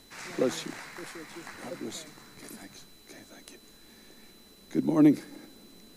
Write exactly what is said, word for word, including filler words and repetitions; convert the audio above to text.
Bless you. God bless you. Okay, thanks. Okay, thank you. Good morning.